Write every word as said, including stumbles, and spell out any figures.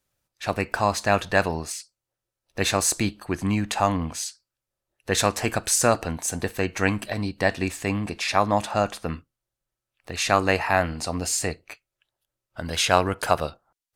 shall they cast out devils. They shall speak with new tongues. They shall take up serpents, and if they drink any deadly thing, it shall not hurt them. They shall lay hands on the sick, and they shall recover.